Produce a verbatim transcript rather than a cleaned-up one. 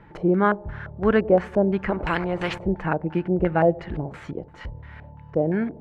Thema wurde gestern die Kampagne sechzehn Tage gegen Gewalt lanciert. Denn